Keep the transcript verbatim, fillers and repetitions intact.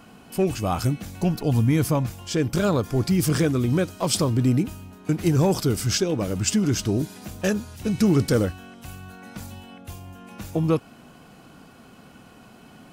Volkswagen komt onder meer van centrale portiervergrendeling met afstandsbediening, een in hoogte verstelbare bestuurdersstoel en een toerenteller. Omdat